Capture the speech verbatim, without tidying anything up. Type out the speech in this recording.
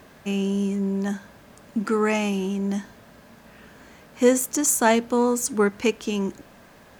Grain, grain. His disciples were picking